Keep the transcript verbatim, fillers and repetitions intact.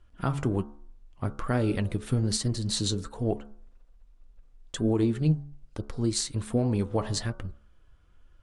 Afterward, I pray and confirm the sentences of the court. Toward evening, the police inform me of what has happened.